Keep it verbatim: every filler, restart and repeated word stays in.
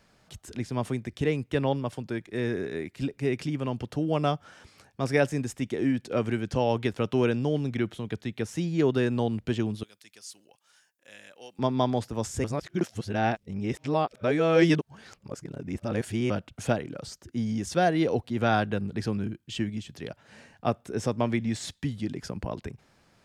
liksom, man får inte kränka någon, man får inte eh, kliva någon på tårna. Man ska alltså inte sticka ut överhuvudtaget, för att då är det någon grupp som kan tycka si och det är någon person som kan tycka så. Eh, och man, man måste vara sex och sådär. Inget man ska det färglöst i Sverige och i världen liksom nu tjugo tjugotre. Att, så att man vill ju spy liksom på allting.